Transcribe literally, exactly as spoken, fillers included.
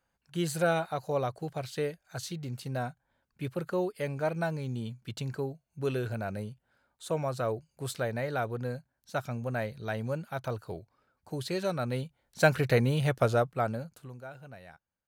गिज्रा आखल-आखु फार्से आसि दिन्थिना बिफोरखौ एंगार नाङैनि बिथिंखौ बोलो होनानै समाजाव गुस्लायनाय लाबोनो जाखांबोनाय लाइमोन आथालखौ खौसे जानानै जांख्रिथायनि हेफाजाब लानो थुलुंगा होनाया।